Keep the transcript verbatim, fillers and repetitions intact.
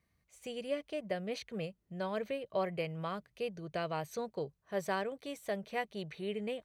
Syria के दमिश्क में नॉर्वे और डेनमार्क के दूतावासों को हजारों की संख्या की भीड़ ने